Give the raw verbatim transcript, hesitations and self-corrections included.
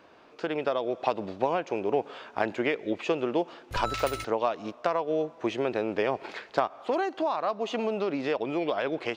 트림이다라고 봐도 무방할 정도로 안쪽에 옵션들도 가득가득 들어가 있다라고 보시면 되는데요. 자, 소렌토 알아보신 분들 이제 어느 정도 알고 계시